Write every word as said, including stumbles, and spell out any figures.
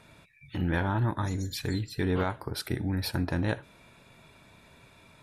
En verano hay un servicio de barcos que une Santander.